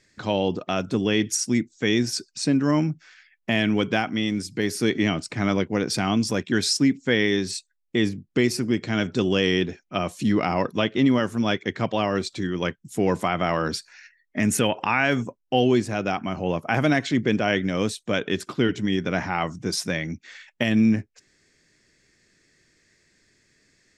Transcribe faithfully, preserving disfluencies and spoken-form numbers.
called uh, delayed sleep phase syndrome. And what that means, basically, you know, it's kind of like what it sounds like. Your sleep phase is basically kind of delayed a few hours, like anywhere from like a couple hours to like four or five hours. And so I've always had that my whole life. I haven't actually been diagnosed, but it's clear to me that I have this thing. And